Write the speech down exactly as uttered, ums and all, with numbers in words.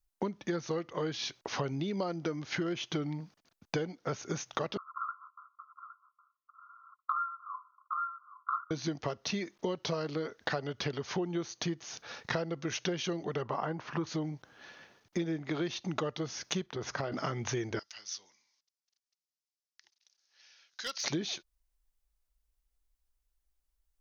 Und ihr sollt euch vor niemandem fürchten, denn es ist Gottes Sympathieurteile, keine Telefonjustiz, keine Bestechung oder Beeinflussung. In den Gerichten Gottes gibt es kein Ansehen der Person. Kürzlich